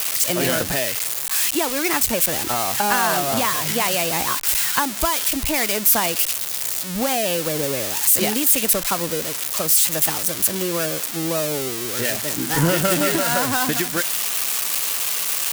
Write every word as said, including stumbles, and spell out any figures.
And oh, you have to pay. Yeah, we were gonna have to pay for them. Oh. Um, oh. Yeah, yeah, yeah, yeah, yeah. Um, but compared, it's like way, way, way, way less. I yeah. mean, these tickets were probably like close to the thousands, and we were lower yeah. than that. Did you bring?